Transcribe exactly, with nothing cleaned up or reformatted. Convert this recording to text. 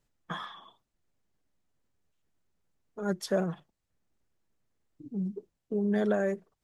अच्छा, घूमने लायक।